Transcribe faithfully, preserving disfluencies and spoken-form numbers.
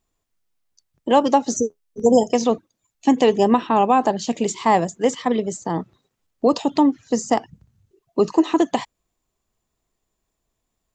اللي هو بيضاف الصيدلية كسرت، فانت بتجمعها على بعض على شكل سحابة زي السحاب اللي في السماء، وتحطهم في السقف، وتكون حاطط تحت.